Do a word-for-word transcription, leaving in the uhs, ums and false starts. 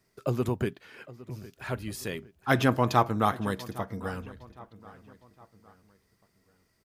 a little bit, a little bit, how do you say? I jump on top and knock him right to the fucking ground.